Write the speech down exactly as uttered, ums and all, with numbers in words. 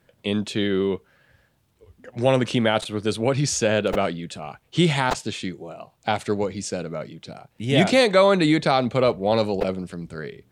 into one of the key matches with this, what he said about Utah. He has to shoot well after what he said about Utah. Yeah. You can't go into Utah and put up one of eleven from three.